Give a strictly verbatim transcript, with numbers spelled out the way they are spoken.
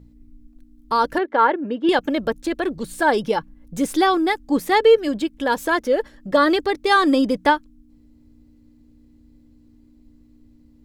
आखरकार मिगी अपने बच्चे पर गुस्सा आई गेआ जिसलै उ'न्नै कुसै बी म्यूजिक क्लासा च गाने पर ध्यान नेईं दित्ता।